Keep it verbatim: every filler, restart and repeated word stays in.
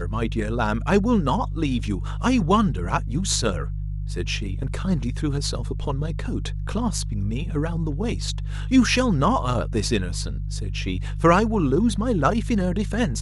my dear lamb, I will not leave you. I wonder at you, sir, said she, and kindly threw herself upon my coat, clasping me around the waist. You shall not hurt this innocent, said she, for I will lose my life in her defence.